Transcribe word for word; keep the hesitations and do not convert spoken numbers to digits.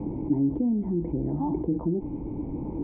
많이 껴있는 상태예요. 어? 이렇게 검은